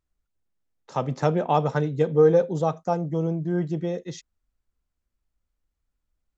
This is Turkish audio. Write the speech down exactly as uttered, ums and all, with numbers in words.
Tabii tabii abi, hani ya- böyle uzaktan göründüğü gibi